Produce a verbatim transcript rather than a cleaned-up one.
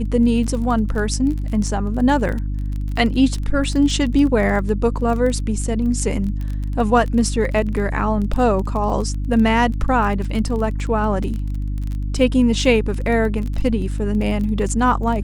the needs of one person and some of another, and each person should beware of the book lover's besetting sin, of what Mister Edgar Allan Poe calls the mad pride of intellectuality, taking the shape of arrogant pity for the man who does not like